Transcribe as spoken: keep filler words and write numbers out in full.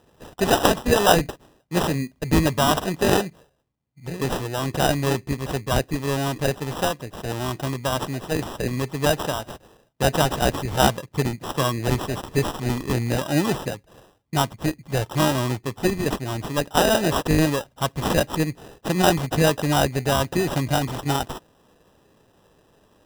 Because I feel like, listen, being a Boston fan, there was a long time where people said black people don't want to play for the Celtics. They don't want to come to Boston and play. Same with the Red Sox. Red Sox actually have a pretty strong racist history in their ownership. Not the, the current owners, but previous ones. So, like, I understand what, how perception, sometimes the tail can wag the dog, too. Sometimes it's not